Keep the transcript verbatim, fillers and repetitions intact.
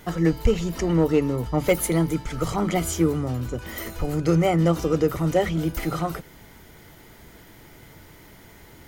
Le Perito Moreno, en fait c'est l'un des plus grands glaciers au monde. Pour vous donner un ordre de grandeur, il est plus grand que